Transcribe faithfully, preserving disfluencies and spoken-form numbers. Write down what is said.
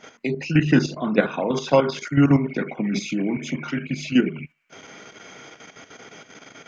Etliches an der Haushaltsführung der Kommission zu kritisieren.